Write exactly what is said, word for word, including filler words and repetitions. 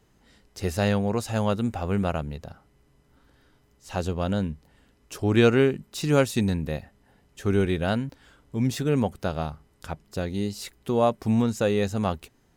제사용으로 사용하던 밥을 말합니다. 사조반은 조려를 치료할 수 있는데 조려이란 음식을 먹다가 갑자기 식도와 분문 사이에서 막혀